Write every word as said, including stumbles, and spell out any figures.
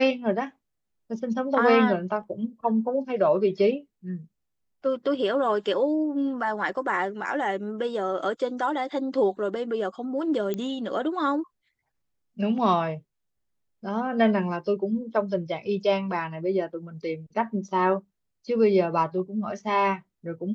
quen rồi đó, ta sinh sống ta quen rồi, À, người ta cũng không không muốn thay đổi vị trí. Ừ. tôi tôi hiểu rồi, kiểu bà ngoại của bà bảo là bây giờ ở trên đó đã thân thuộc rồi, bây bây giờ không muốn dời đi nữa đúng không? Đúng rồi, đó nên rằng là tôi cũng trong tình trạng y chang bà này, bây giờ tụi mình tìm cách làm sao, chứ bây giờ bà tôi cũng ở xa rồi, cũng